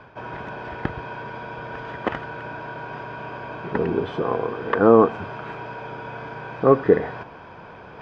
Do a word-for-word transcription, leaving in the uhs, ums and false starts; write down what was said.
Run this all the way out. Okay.